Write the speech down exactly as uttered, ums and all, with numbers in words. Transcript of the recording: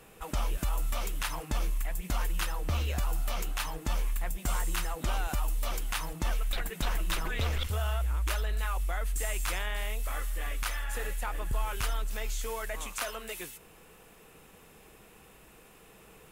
O G, O G, homie. Everybody know me. O G, homie. Everybody know me. O G, homie. Everybody know me. In the club, yelling out birthday gang. Birthday gang. To the top of our lungs, make sure that you tell them niggas.